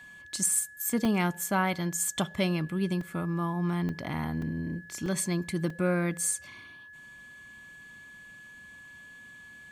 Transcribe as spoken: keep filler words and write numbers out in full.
just sitting outside and stopping and breathing for a moment and listening to the birds.